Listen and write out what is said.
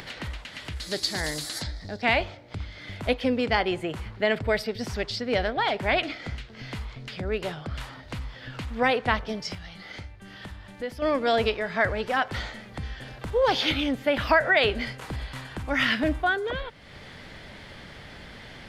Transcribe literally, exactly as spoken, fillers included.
the turn, okay? It can be that easy. Then of course we have to switch to the other leg, right? Here we go. Right back into it. This one will really get your heart rate up. Oh, I can't even say heart rate. We're having fun now.